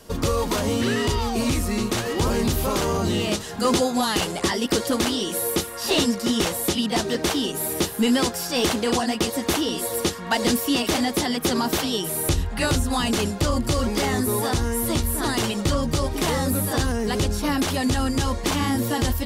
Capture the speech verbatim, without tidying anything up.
Go wine, easy, wine for me. Yeah, go go wine, aliko to waist. Change gears, speed up the pace. Me milkshake, they wanna get a taste, but them see I cannot tell it to my face. Girls winding, go go dancer. Six time and go go cancer. Like a champion, no no pants.